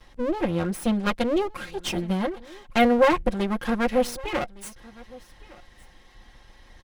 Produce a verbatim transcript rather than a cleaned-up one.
Miriam seemed like a new creature then, and rapidly recovered her spirits.